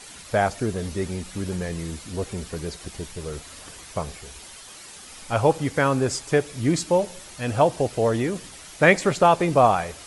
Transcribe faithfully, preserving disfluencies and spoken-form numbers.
faster than digging through the menus looking for this particular function. I hope you found this tip useful and helpful for you. Thanks for stopping by.